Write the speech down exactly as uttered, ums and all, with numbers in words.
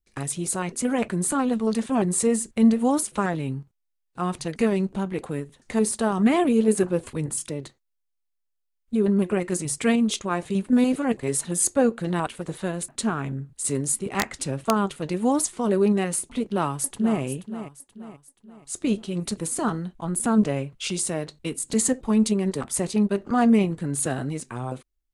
as he cites irreconcilable differences in divorce filing, after going public with co-star Mary Elizabeth Winstead. Ewan McGregor's estranged wife Eve Mavorikis has spoken out for the first time since the actor filed for divorce following their split last May. Speaking to The Sun on Sunday, she said, "It's disappointing and upsetting, but my main concern is our